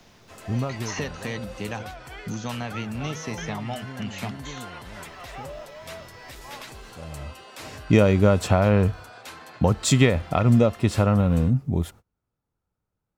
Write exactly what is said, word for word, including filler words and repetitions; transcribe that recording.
Cette réalité-là, vous en avez nécessairement conscience. 이 아이가 잘 멋지게 아름답게 자라나는 모습.